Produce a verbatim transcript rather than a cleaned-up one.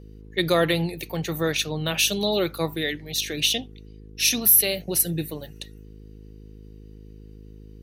Regarding the controversial National Recovery Administration, Xu Se was ambivalent.